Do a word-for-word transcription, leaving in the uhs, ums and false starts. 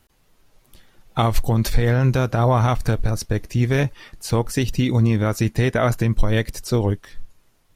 Aufgrund fehlender dauerhafter Perspektive zog sich die Universität aus dem Projekt zurück.